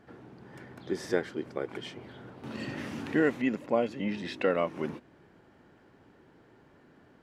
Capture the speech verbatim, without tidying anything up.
This is actually fly fishing. Here are a few of the flies I usually start off with.